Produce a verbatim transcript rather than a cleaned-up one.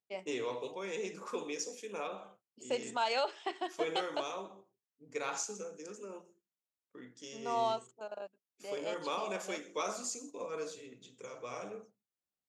É. Eu acompanhei do começo ao final. Você desmaiou? Foi normal, graças a Deus não. Porque Nossa, foi é, normal, é né? Foi quase cinco horas de, de trabalho.